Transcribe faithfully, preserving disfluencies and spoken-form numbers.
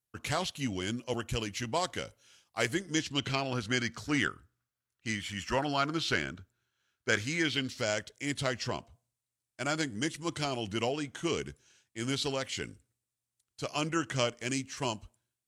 Murkowski win over Kelly Chewbacca. I think Mitch McConnell has made it clear, he's, he's drawn a line in the sand, that he is, in fact, anti-Trump. And I think Mitch McConnell did all he could in this election to undercut any Trump